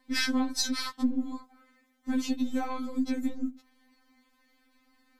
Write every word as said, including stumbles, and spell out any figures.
Schwarz nach Uhr, welche die Jahre unterwindet.